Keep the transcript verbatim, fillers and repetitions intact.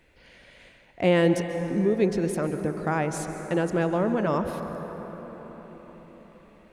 and moving to the sound of their cries. And as my alarm went off,